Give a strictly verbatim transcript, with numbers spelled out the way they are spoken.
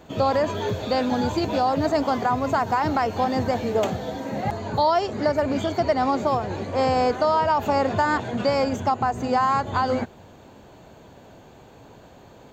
Del municipio. Hoy nos encontramos acá en Balcones de Girón. Hoy los servicios que tenemos son eh, toda la oferta de discapacidad adulta.